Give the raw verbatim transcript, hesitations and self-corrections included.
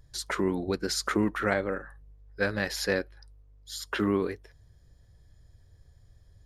screw with a screwdriver. Then I said, "Screw it."